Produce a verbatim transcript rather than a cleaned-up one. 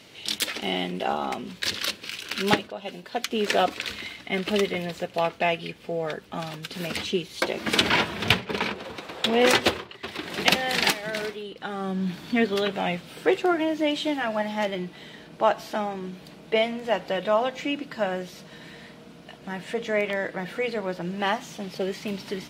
And um, might go ahead and cut these up and put it in a Ziploc baggie for um, to make cheese sticks with. And I already, um, here's a little bit of my fridge organization. I went ahead and bought some bins at the Dollar Tree because my refrigerator, my freezer was a mess, and so this seems to